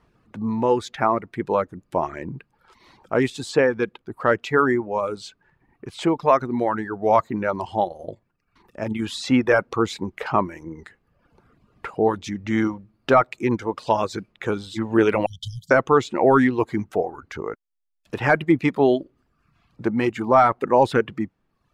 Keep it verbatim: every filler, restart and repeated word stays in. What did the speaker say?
the most talented people I could find. I used to say that the criteria was, it's two o'clock in the morning, you're walking down the hall, and you see that person coming towards you. Do you duck into a closet because you really don't want to talk to that person, or are you looking forward to it? It had to be people that made you laugh, but it also had to be